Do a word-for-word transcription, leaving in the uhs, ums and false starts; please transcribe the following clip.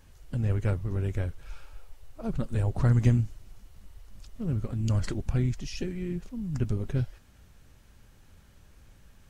And there we go, we're ready to go. Open up the old Chrome again. And then we've got a nice little page to show you from Dabooka.